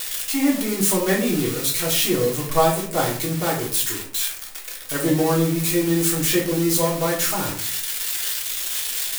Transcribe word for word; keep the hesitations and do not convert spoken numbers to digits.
She had been for many years cashier of a private bank in Baggot Street. Every morning he came in from Shigley's on by tram.